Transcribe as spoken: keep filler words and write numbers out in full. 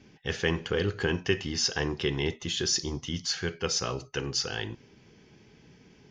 Eventuell könnte dies ein genetisches Indiz für das Altern sein.